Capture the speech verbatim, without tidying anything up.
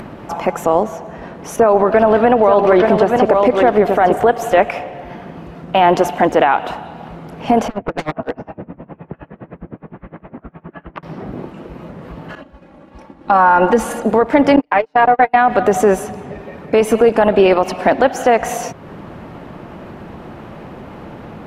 pixels. So we're going to live in a world so where you can just take a picture of your friend's lipstick and just print it out. Hint, hint, developers. Um, this, we're printing eyeshadow right now, but this is basically going to be able to print lipsticks,